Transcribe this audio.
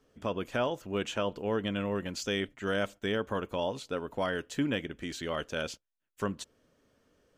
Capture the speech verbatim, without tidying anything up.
Public Health, which helped Oregon and Oregon State draft their protocols that require two negative P C R tests from